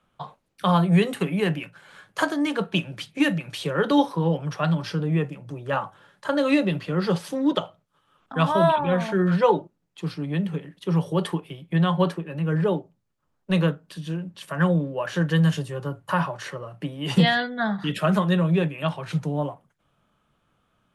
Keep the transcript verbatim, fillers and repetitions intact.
啊，云腿月饼，它的那个饼皮月饼皮儿都和我们传统吃的月饼不一样，它那个月饼皮儿是酥的，然后里边儿是哦，肉，就是云腿，就是火腿，云南火腿的那个肉，那个这这，反正我是真的是觉得太好吃了，比 天比呐！传统那种月饼要好吃多了。